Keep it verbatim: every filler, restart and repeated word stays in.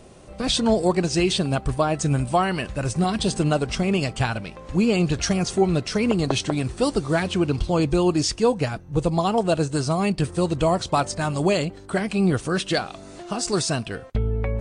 Professional organization that provides an environment that is not just another training academy. We aim to transform the training industry and fill the graduate employability skill gap with a model that is designed to fill the dark spots down the way, cracking your first job. Hustler Center.